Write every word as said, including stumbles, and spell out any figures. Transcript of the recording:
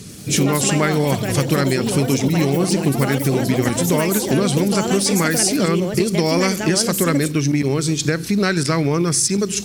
O nosso maior faturamento foi em dois mil e onze, com quarenta e um bilhões de dólares. E nós vamos aproximar esse ano, em dólar, esse faturamento de dois mil e onze, a gente deve finalizar o ano acima dos